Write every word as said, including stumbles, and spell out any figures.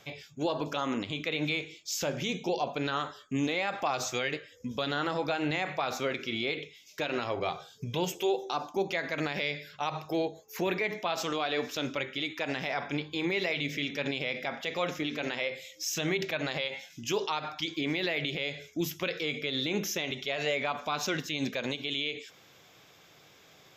वो अब काम नहीं करेंगे। सभी को अपना नया पासवर्ड बनाना होगा, नया पासवर्ड क्रिएट करना होगा। दोस्तों आपको क्या करना है, आपको फॉरगेट पासवर्ड वाले ऑप्शन पर क्लिक करना है, अपनी ईमेल आईडी फिल करनी है, कैप्चा कोड फिल करना है, सबमिट करना है। जो आपकी ईमेल आईडी है उस पर एक लिंक सेंड किया जाएगा पासवर्ड चेंज करने के लिए।